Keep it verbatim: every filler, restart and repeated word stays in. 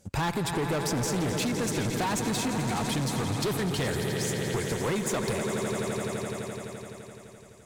Package pickups and see your cheapest and fastest shipping options from different carriers with the rates update.